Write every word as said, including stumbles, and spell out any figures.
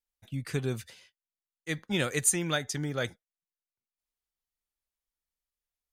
you could have, it, you know, it seemed like to me like